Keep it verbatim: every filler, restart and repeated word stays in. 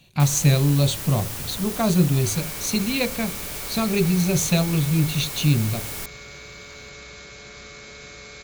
as células próprias. No caso da doença celíaca, são agredidas as células do intestino, da